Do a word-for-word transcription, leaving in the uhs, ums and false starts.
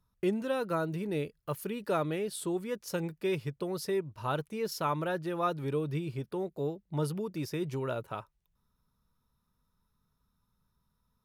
इंदिरा गांधी ने अफ़्रीका में सोवियत संघ के हितों से भारतीय साम्राज्यवाद विरोधी हितों को मज़बूती से जोड़ा था।